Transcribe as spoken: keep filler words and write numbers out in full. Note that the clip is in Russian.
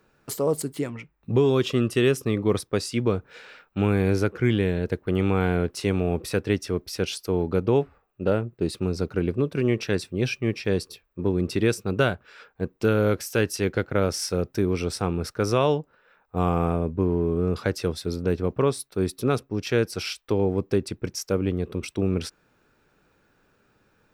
оставаться тем же. Было очень интересно, Егор, спасибо. Мы закрыли, я так понимаю, тему пятьдесят третьего — пятьдесят шестого годов, да, то есть мы закрыли внутреннюю часть, внешнюю часть. Было интересно, да. Это, кстати, как раз ты уже сам и сказал, а, был, хотел все задать вопрос. То есть у нас получается, что вот эти представления о том, что умер